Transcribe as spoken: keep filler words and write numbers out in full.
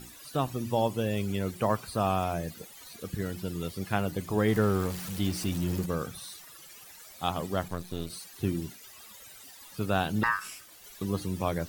stuff involving, you know, Darkseid appearance into this and kind of the greater D C universe uh, references to to that. And listen to the podcast.